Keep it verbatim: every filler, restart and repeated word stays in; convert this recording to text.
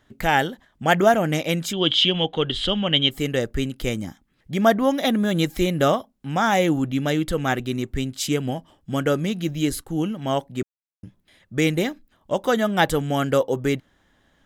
Kal, madwaro ne en chiwo chiemo kod somo ne nyithindo e piny Kenya. Gima duong' en miyo nyithindo ma e udi ma yuto margi ni piny chiemo mondo mi gidhi e skul ma ok gi. Bende, okonyo ng'ato mondo obed